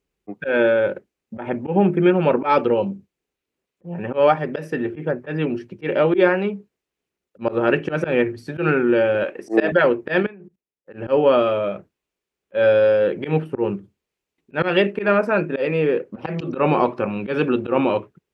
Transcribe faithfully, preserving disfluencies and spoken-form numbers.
آآ باحبهم في منهم أربعة دراما، يعني هو واحد بس اللي فيه فانتازي ومش كتير أوي يعني، ما ظهرتش مثلًا غير في السيزون ال إمم. السابع والتامن اللي هو آآ Game of Thrones إنما غير كده مثلًا تلاقيني باحب الدراما أكتر، منجذب للدراما أكتر.